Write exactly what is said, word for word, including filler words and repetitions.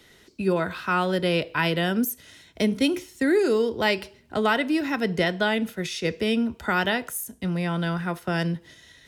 your holiday items and think through, like, a lot of you have a deadline for shipping products, and we all know how fun